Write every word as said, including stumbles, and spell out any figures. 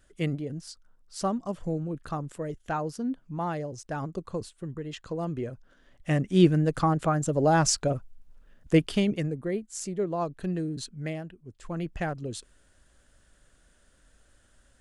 Indians, some of whom would come for a thousand miles down the coast from British Columbia and even the confines of Alaska. They came in the great cedar log canoes manned with twenty paddlers.